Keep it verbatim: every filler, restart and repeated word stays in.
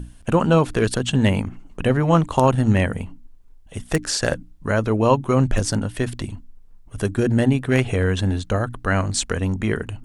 I don't know if there is such a name, but everyone called him Mary, a thick-set, rather well-grown peasant of fifty, with a good many gray hairs in his dark brown spreading beard.